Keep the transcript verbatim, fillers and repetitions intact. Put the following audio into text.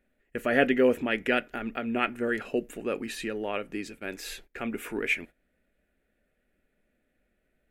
if I had to go with my gut, I'm I'm not very hopeful that we see a lot of these events come to fruition.